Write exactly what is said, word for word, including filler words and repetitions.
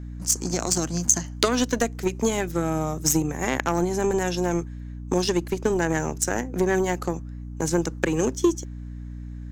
ide o zornice. To, že teda kvitne v, v zime, ale neznamená, že nám môže vykvitnúť na Vianoce. Vieme nejako, nazvem to, prinútiť?